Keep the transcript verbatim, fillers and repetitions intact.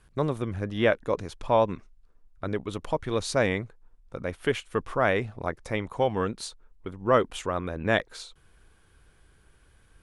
None of them had yet got his pardon, and it was a popular saying that they fished for prey like tame cormorants with ropes round their necks.